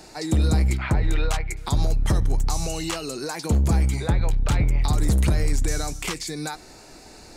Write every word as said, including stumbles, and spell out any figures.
How you like it? How you like it? I'm on purple, I'm on yellow, like a Viking. Like a Viking. All these plays that I'm catching, I